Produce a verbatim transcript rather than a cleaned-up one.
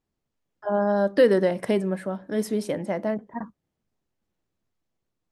呃，对对对，可以这么说，类似于咸菜，但是它